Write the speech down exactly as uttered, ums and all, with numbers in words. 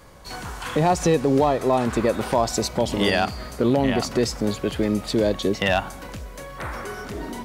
It has to hit the white line to get the fastest possible. Yeah. The longest yeah. distance between the two edges. Yeah.